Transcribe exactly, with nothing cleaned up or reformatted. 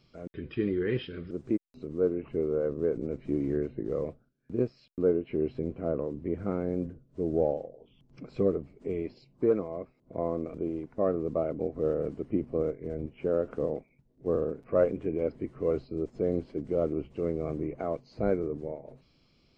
a continuation of the piece of literature that I've written a few years ago. This literature is entitled Behind the Walls, sort of a spin-off on the part of the Bible where the people in Jericho were frightened to death because of the things that God was doing on the outside of the walls.